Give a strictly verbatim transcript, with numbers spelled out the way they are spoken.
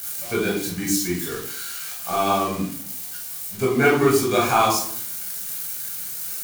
for them to be Speaker. Um, the members of the House